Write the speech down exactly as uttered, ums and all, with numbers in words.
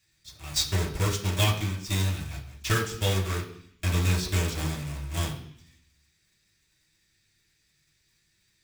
I store personal documents in, I have my church folder, and the list goes on and on and on.